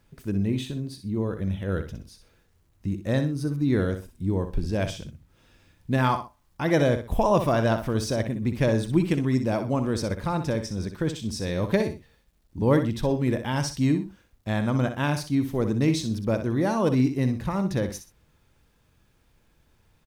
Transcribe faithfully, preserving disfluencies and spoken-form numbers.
the nations your inheritance, the ends of the earth your possession. Now, I got to qualify that for a second, because we can read that one verse out of context and as a Christian say, okay, Lord, you told me to ask you, and I'm going to ask you for the nations. But the reality in context,